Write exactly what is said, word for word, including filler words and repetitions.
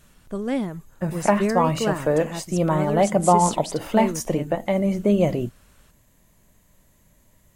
Een vrachtwagenchauffeur stie mei in lekke bân op de vlechtstripe en is dearry.